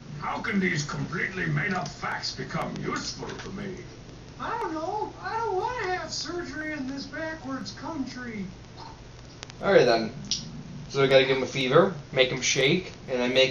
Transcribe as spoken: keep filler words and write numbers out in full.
How can these completely made-up facts become useful to me? I don't know. I don't want to have surgery in this backwards country. Alright then. So I gotta give him a fever, make him shake, and then make